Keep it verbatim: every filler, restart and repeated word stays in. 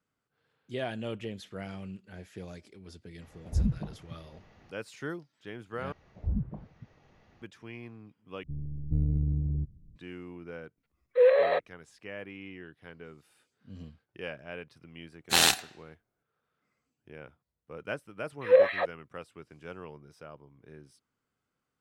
Yeah, I know James Brown. I feel like it was a big influence in that as well. That's true. James Brown, yeah. Between like do that uh, kind of scatty or kind of mm-hmm. yeah, added to the music in a different way. Yeah, but that's the, that's one of the big things I'm impressed with in general in this album is